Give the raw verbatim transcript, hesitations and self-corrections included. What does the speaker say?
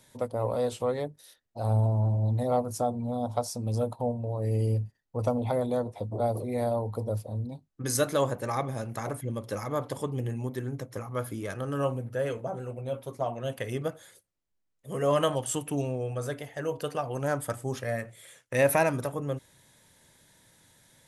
هوائية شوية. آه إن هي بقى بتساعد إن هي تحسن مزاجهم و... وتعمل الحاجة اللي هي بتحبها فيها وكده، فاهمني؟ بالذات لو هتلعبها، انت عارف لما بتلعبها بتاخد من المود اللي انت بتلعبها فيه. يعني انا لو متضايق وبعمل اغنيه بتطلع اغنيه كئيبه، ولو انا مبسوط ومزاجي حلو بتطلع اغنيه مفرفوشه يعني. هي فعلا بتاخد من